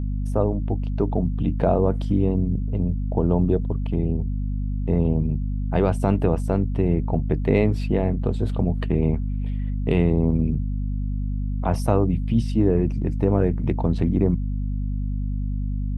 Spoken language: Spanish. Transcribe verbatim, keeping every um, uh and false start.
Ha estado un poquito complicado aquí en, en Colombia porque em, hay bastante, bastante competencia, entonces como que em, ha estado difícil el, el tema de, de conseguir em-